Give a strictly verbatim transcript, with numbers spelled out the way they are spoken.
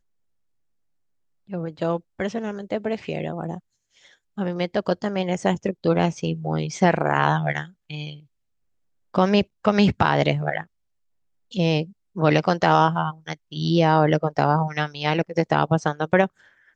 Yo, yo personalmente prefiero, ¿verdad? A mí me tocó también esa estructura así muy cerrada, ¿verdad? Eh, con mi, con mis padres, ¿verdad? Eh, vos le contabas a una tía o le contabas a una amiga lo que te estaba pasando, pero